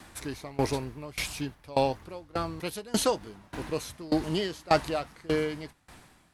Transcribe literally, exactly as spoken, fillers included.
samorządności to program precedensowy. Po prostu nie jest tak, jak niektórzy